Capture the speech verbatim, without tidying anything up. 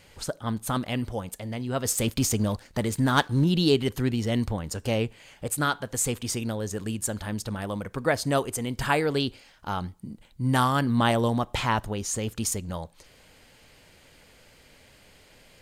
um, some endpoints, and then you have a safety signal that is not mediated through these endpoints, okay? It's not that the safety signal is it leads sometimes to myeloma to progress. No, it's an entirely um, non-myeloma pathway safety signal.